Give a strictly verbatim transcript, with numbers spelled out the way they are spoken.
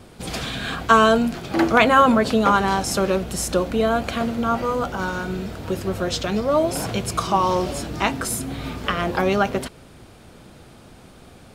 Um, right now I'm working on a sort of dystopia kind of novel um, with reverse gender roles. It's called X, and I really like the